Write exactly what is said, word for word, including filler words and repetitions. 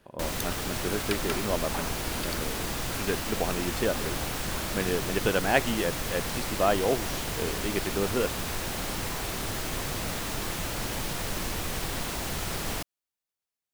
Og man, man skal helst ikke indrømme, at man, man synes, at Lillebror han er irriterende. Men, øh, men jeg blev da mærke i, at, at sidst de var i Aarhus, øh, ikke at det er noget, der hedder sådan,